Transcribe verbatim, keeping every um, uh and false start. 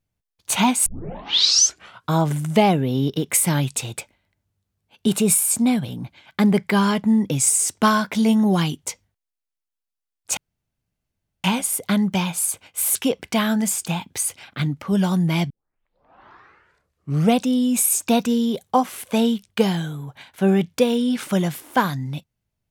Tess are very excited. It is snowing and the garden is sparkling white. Tess and Bess skip down the steps and pull on their ready, steady, off they go for a day full of fun